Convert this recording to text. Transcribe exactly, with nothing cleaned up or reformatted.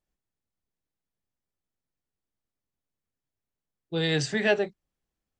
Pues fíjate